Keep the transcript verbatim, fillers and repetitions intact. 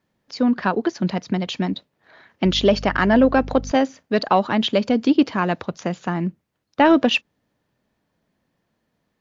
K U-Gesundheitsmanagement. Ein schlechter analoger Prozess wird auch ein schlechter digitaler Prozess sein. Darüber